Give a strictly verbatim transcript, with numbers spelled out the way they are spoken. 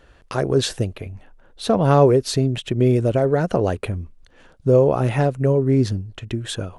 I was thinking, somehow it seems to me that I rather like him, though I have no reason to do so.